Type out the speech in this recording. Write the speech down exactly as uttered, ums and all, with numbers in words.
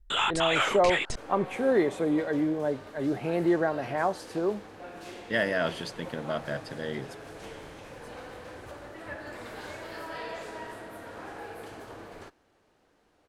You know, so I'm curious. Are you are you like are you handy around the house too? Yeah, yeah. I was just thinking about that today. It's